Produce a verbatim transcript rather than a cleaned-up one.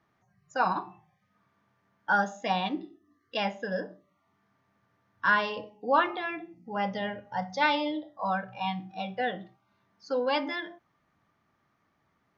saw a sand castle. I wondered whether a child or an adult. So whether